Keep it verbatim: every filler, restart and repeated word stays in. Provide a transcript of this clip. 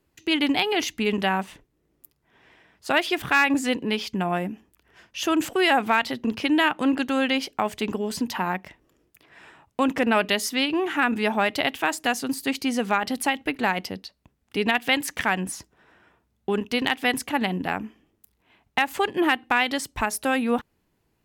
Spiel den Engel spielen darf? Solche Fragen sind nicht neu. Schon früher warteten Kinder ungeduldig auf den großen Tag. Und genau deswegen haben wir heute etwas, das uns durch diese Wartezeit begleitet. Den Adventskranz und den Adventskalender. Erfunden hat beides Pastor Johann